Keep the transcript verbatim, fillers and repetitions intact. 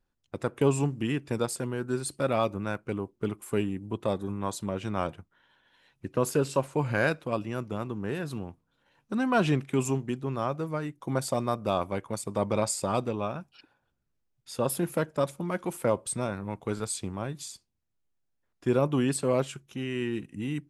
Até porque o zumbi tende a ser meio desesperado, né? Pelo, pelo que foi botado no nosso imaginário. Então, se ele só for reto, a linha andando mesmo, eu não imagino que o zumbi do nada vai começar a nadar, vai começar a dar abraçada lá. Só se o infectado for o Michael Phelps, né? Uma coisa assim, mas. Tirando isso, eu acho que ir